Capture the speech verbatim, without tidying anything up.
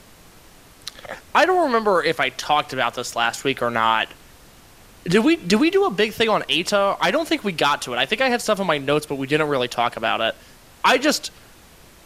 I don't remember if I talked about this last week or not. Did we did we do a big thing on A T A? I don't think we got to it. I think I had stuff in my notes, but we didn't really talk about it. I just